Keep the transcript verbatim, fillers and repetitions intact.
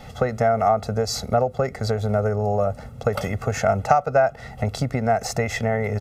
plate down onto this metal plate, because there's another little uh, plate that you push on top of that, and keeping that stationary is